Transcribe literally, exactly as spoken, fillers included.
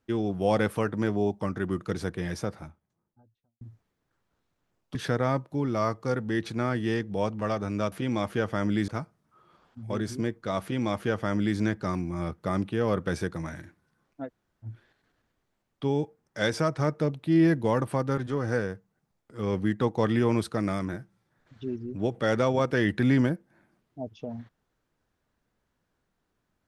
कि वो war effort में वो कंट्रीब्यूट कर सकें, ऐसा था। अच्छा। तो शराब को लाकर बेचना ये एक बहुत बड़ा धंधा थी, माफिया फैमिलीज था। जी और जी। इसमें काफ़ी माफिया फैमिलीज ने काम अ, काम किया और पैसे कमाए। अच्छा। तो ऐसा था तब कि ये गॉडफादर जो है, अ, वीटो कॉर्लियोन उसका नाम है। जी जी। वो पैदा हुआ था इटली में। अच्छा।